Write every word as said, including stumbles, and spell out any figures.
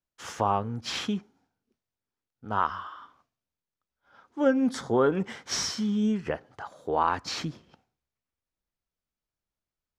方庆，那温存昔人的花气。